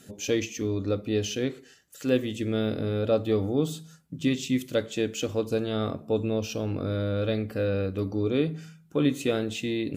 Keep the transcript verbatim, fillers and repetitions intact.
W przejściu dla pieszych w tle widzimy radiowóz. Dzieci w trakcie przechodzenia podnoszą rękę do góry. Policjanci